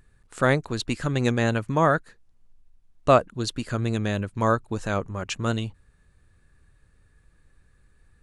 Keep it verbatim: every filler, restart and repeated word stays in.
Frank was becoming a man of mark, but was becoming a man of mark without much money.